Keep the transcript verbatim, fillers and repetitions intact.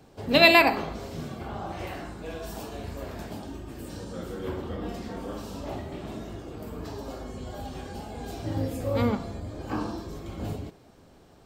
నువ్వు వెళ్ళారా?